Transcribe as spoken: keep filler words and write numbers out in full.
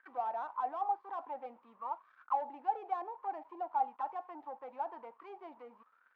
doar a lua măsura preventivă a obligării de a nu părăsi localitatea pentru o perioadă de treizeci de zile.